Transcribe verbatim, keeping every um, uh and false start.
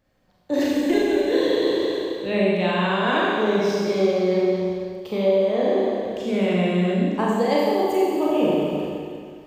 רגע. יש כן. כן. אז לאיפה רוצים דברים?